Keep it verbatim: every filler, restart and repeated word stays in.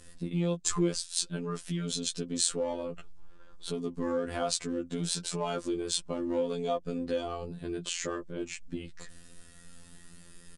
The eel twists and refuses to be swallowed, so the bird has to reduce its liveliness by rolling up and down in its sharp-edged beak.